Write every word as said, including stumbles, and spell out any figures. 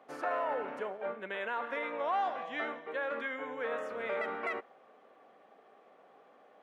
So don't demand a thing, all you gotta do is swing.